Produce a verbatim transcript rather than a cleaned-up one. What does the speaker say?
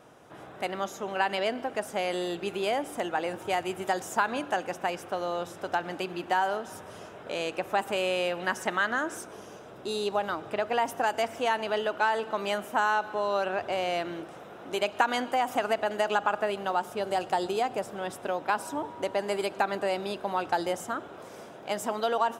Tenemos un gran evento que es el B D S, el Valencia Digital Summit, al que estáis todos totalmente invitados, eh, que fue hace unas semanas. Y bueno, creo que la estrategia a nivel local comienza por eh, directamente hacer depender la parte de innovación de alcaldía, que es nuestro caso, depende directamente de mí como alcaldesa. En segundo lugar,